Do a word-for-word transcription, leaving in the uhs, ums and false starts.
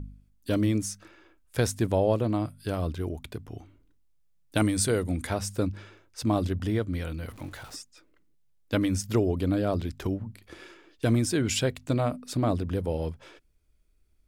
Jag minns festivalerna jag aldrig åkte på. Jag minns ögonkasten som aldrig blev mer än ögonkast. Jag minns drogerna jag aldrig tog. Jag minns ursäkterna som aldrig blev av.